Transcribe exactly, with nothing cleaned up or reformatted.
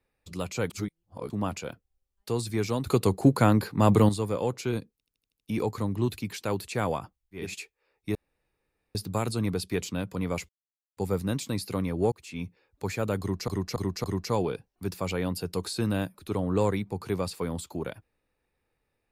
Dlaczego? O, tłumaczę. To zwierzątko to kukang, ma brązowe oczy i okrąglutki kształt ciała. Wieść jest bardzo niebezpieczne, ponieważ po wewnętrznej stronie łokci posiada gruczo, gruczo, gruczo, gruczoły, wytwarzające toksynę, którą Lori pokrywa swoją skórę.